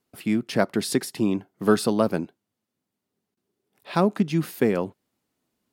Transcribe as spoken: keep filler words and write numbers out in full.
Matthew chapter sixteen, verse eleven. How could you fail